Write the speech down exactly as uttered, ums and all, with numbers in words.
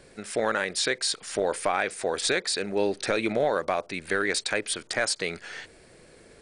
four nine six, four five four six, and we'll tell you more about the various types of testing